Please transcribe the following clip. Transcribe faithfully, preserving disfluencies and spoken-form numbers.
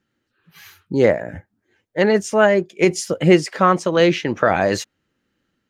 Yeah, and it's like it's his consolation prize